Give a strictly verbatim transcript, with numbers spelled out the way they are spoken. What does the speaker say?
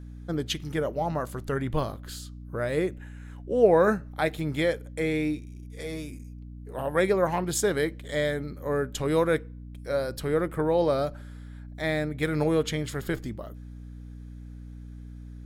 and that you can get at Walmart for thirty bucks, right? Or I can get a a, a regular Honda Civic and or Toyota uh, Toyota Corolla and get an oil change for fifty bucks.